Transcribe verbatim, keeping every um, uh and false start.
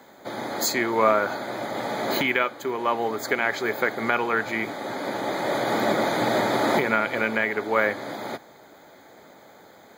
to uh, heat up to a level that's going to actually affect the metallurgy in a, in a negative way.